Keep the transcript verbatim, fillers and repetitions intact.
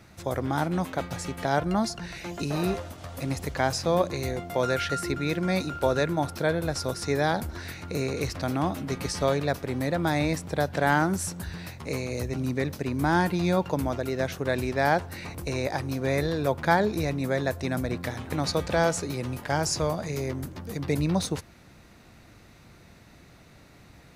Formarnos, capacitarnos y en este caso eh, poder recibirme y poder mostrar a la sociedad eh, esto, ¿no? De que soy la primera maestra trans eh, del nivel primario con modalidad ruralidad eh, a nivel local y a nivel latinoamericano. Nosotras, y en mi caso, eh, venimos sufriendo